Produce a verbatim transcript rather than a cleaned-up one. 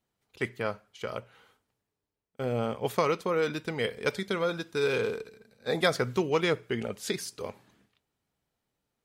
klicka, kör. Uh, och förut var det lite mer, jag tyckte det var lite en ganska dålig uppbyggnad sist då.